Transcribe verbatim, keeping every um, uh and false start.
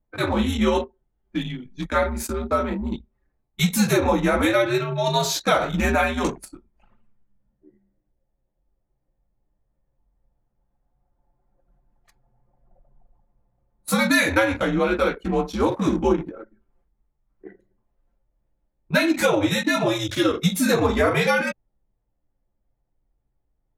でもいいよっていう時間にするために、いつでもやめられるものしか入れないようにする。それで何か言われたら気持ちよく動いてあげる。何かを入れてもいいけど、いつでもやめられる。